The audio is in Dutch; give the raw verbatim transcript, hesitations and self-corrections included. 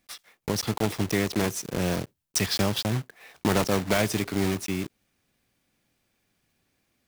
wordt geconfronteerd met uh, zichzelf zijn. Maar dat ook buiten de community